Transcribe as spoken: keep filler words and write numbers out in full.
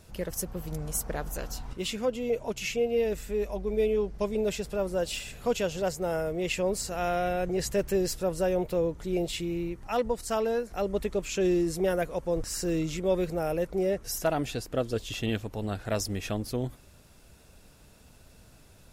Kierowcy powinni sprawdzać. Jeśli chodzi o ciśnienie, w Ogumieniu powinno się sprawdzać chociaż raz na miesiąc, a niestety sprawdzają to klienci albo wcale, albo tylko przy zmianach opon z zimowych na letnie. Staram się sprawdzać ciśnienie w oponach raz w miesiącu.